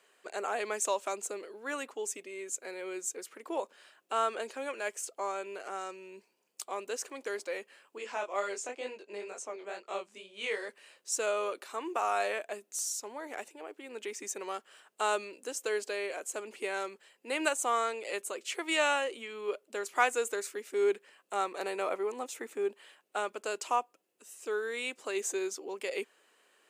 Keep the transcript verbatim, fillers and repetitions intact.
and I myself found some really cool C Ds, and it was it was pretty cool. Um, and coming up next on um, on this coming Thursday, we have our second Name That Song event of the year. So come by. It's somewhere, I think it might be in the J C Cinema, um, this Thursday at seven p.m. Name that song. It's like trivia. You There's prizes, there's free food, um, and I know everyone loves free food, uh, but the top three places will get a